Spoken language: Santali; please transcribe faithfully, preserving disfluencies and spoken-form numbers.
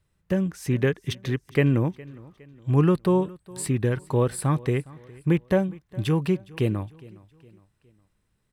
ᱢᱤᱫᱴᱟᱝ ᱥᱤᱰᱟᱨ ᱥᱴᱨᱤᱯ ᱠᱮᱱᱱᱳ ᱢᱩᱞᱚᱛᱚ ᱥᱤᱰᱟᱨ ᱠᱚᱨ ᱥᱟᱣᱛᱮ ᱢᱤᱫᱴᱟᱝ ᱡᱳᱣᱜᱤᱠ ᱠᱮᱱᱳ ᱾